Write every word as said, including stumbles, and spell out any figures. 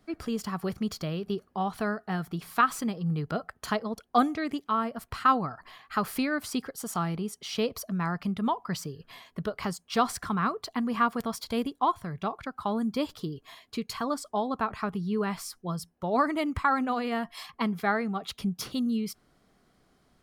very pleased to have with me today the author of the fascinating new book titled Under the Eye of Power, How Fear of Secret Societies Shapes American Democracy. The book has just come out, and we have with us today the author, Doctor Colin Dickey, to tell us all about how the U S was born in paranoia and very much continues